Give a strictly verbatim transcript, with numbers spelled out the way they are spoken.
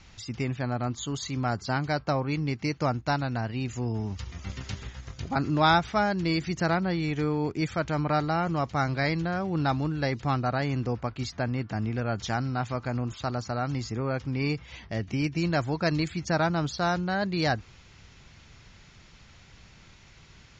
sy teny Fianarantsoa sy Mahajanga taorininy teto Antananarivo. No hafa ny fitsarana ireo efatra mirala no ampangaina ho namono ilay mpandaray indo-pakistanais Daniel Rajan afaka noho ny fisalasalana izy ireo araka ny didy navoaka ny fitsarana misahana ny ady